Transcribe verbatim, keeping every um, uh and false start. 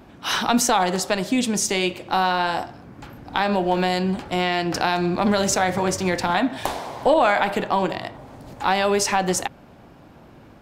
I'm sorry, there's been a huge mistake. Uh, I'm a woman, and I'm, I'm really sorry for wasting your time. Or I could own it. I always had this